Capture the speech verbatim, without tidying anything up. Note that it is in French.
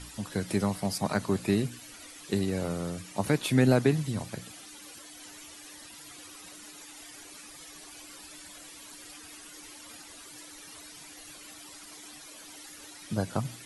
Donc euh, tes enfants sont à côté et euh, en fait tu mènes la belle vie en fait. D'accord.